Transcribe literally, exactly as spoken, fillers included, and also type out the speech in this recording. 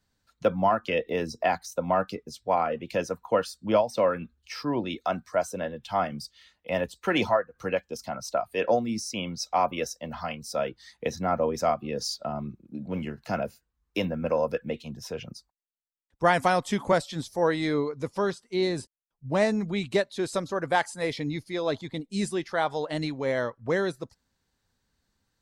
the market is X, the market is Y, because of course we also are in truly unprecedented times, and it's pretty hard to predict this kind of stuff. It only seems obvious in hindsight. It's not always obvious um, when you're kind of in the middle of it making decisions. Brian, final two questions for you. The first is, when we get to some sort of vaccination, you feel like you can easily travel anywhere. Where is the